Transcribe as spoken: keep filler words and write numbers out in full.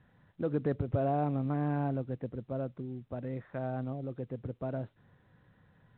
lo que te prepara mamá, lo que te prepara tu pareja, ¿no? Lo que te preparas